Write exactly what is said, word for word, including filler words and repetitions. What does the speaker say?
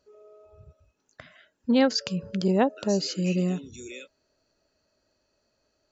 невский девятая серия